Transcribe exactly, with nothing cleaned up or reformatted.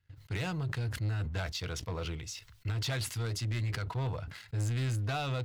Прямо как на даче расположились. Начальства тебе никакого, звезда в